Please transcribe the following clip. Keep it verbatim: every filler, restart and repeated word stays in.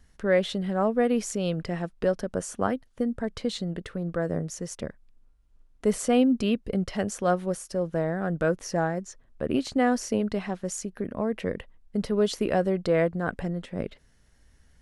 The separation had already seemed to have built up a slight thin partition between brother and sister. The same deep, intense love was still there on both sides, but each now seemed to have a secret orchard into which the other dared not penetrate.